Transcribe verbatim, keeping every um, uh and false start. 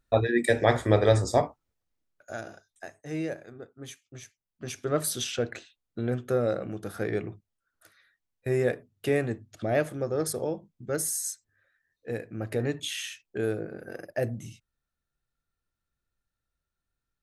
دي كانت معاك في المدرسة صح؟ آه، هي م- مش مش مش بنفس الشكل اللي انت متخيله. هي كانت معايا في المدرسة اه بس آه، ما كانتش آه، قدي.